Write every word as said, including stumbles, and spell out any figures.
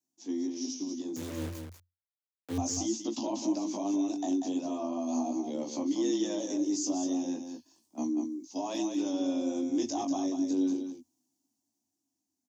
psychischen Studien sind massiv betroffen davon. Entweder haben wir Familie in Israel, ähm, Freunde, Mitarbeitende,